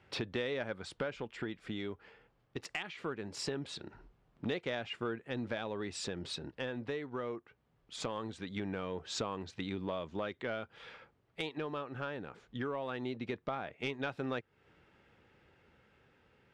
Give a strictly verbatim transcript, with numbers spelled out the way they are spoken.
Today I have a special treat for you. It's Ashford and Simpson, Nick Ashford and Valerie Simpson, and they wrote songs that you know, songs that you love, like uh, Ain't No Mountain High Enough, You're All I Need to Get By, Ain't Nothing Like...